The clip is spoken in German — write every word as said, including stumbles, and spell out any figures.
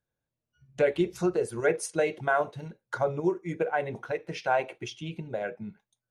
Der Gipfel des Red Slate Mountain kann nur über einen Klettersteig bestiegen werden.